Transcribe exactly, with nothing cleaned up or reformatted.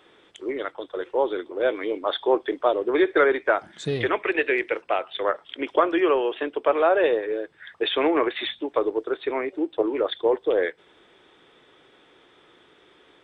lui mi racconta le cose del governo, io mi ascolto, imparo. Devo dirti la verità, sì. che non prendetevi per pazzo, ma quando io lo sento parlare eh, e sono uno che si stufa dopo tre secondi di tutto, lui lo ascolto e